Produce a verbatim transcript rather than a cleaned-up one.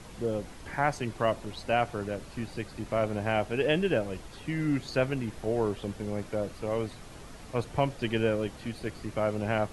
the passing prop for Stafford at two sixty-five and a half. It ended at like two seventy-four or something like that. So I was I was pumped to get it at like two sixty-five and a half.